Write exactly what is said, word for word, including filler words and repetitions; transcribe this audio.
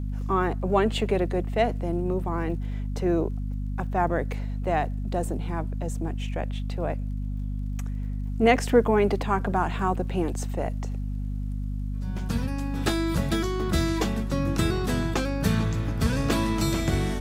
On, once you get a good fit, then move on to a fabric that doesn't have as much stretch to it. Next, we're going to talk about how the pants fit.